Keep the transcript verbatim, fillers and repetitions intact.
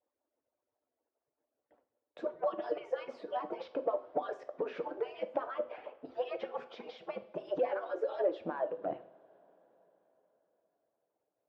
تو مونالیزای صورتش که با ماسک پوشونده فقط یه جفت چشم دیگر آزارش معلومه.